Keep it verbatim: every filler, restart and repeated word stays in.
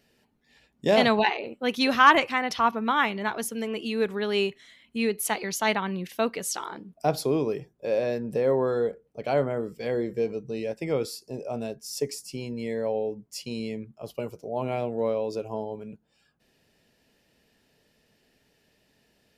Yeah. In a way, like you had it kind of top of mind, and that was something that you would really, you would set your sight on, and you focused on. Absolutely. And there were, like, I remember very vividly, I think I was in, on that sixteen year old team. I was playing for the Long Island Royals at home, and